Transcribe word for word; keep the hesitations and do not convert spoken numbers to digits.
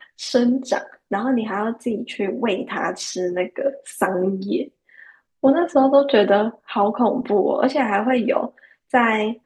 生长，然后你还要自己去喂它吃那个桑叶。我那时候都觉得好恐怖哦，而且还会有在